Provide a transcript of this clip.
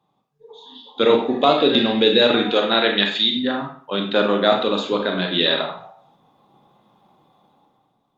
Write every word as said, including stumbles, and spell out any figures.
Preoccupato di non veder ritornare mia figlia, ho interrogato la sua cameriera.